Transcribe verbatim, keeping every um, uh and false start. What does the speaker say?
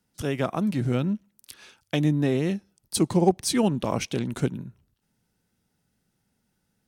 Amtsträger angehören, eine Nähe zur Korruption darstellen können.